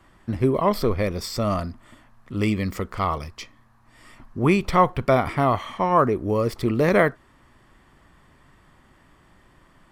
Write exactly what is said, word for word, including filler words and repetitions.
who also had a son leaving for college. We talked about how hard it was to let our